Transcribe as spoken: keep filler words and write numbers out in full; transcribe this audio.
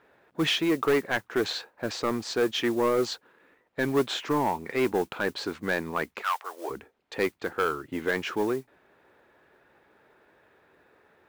Was she a great actress, as some said she was? And would strong, able types of men like Cowperwood take to her eventually?